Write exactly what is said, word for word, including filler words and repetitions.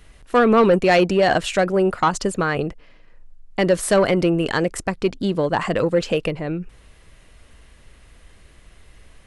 For a moment, the idea of struggling crossed his mind, and of so ending the unexpected evil that had overtaken him.